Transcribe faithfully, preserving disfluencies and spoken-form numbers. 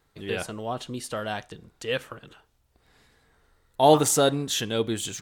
yeah. this and watch me start acting different. All of a sudden, Shinobu's just